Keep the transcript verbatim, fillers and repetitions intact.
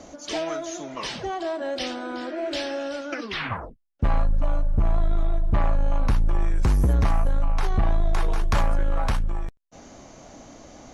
Consumer.